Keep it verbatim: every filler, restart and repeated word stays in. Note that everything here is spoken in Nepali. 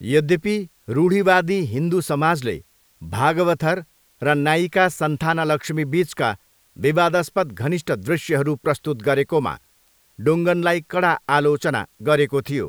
यद्यपि, रूढिवादी हिन्दू समाजले भागवथर र नायिका सन्थानलक्ष्मीबिचका विवादास्पद घनिष्ठ दृश्यहरू प्रस्तुत गरेकोमा डुङ्गनलाई कडा आलोचना गरेको थियो।